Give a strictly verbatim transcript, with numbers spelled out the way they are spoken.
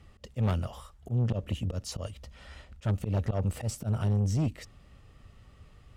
immer noch unglaublich überzeugt. Trump-Wähler glauben fest an einen Sieg.